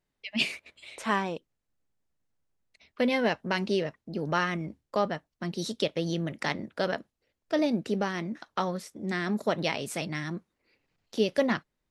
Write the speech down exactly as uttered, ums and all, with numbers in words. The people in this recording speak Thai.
ใช่ไหม ใช่ เพราะเนี่ยแบบบางทีแบบอยู่บ้านก็แบบบางทีขี้เกียจไปยิมเหมือนกันก็แบบก็เล่นที่บ้านเอาน้ำขวดใหญ่ใส่น้ำเคก็หนัก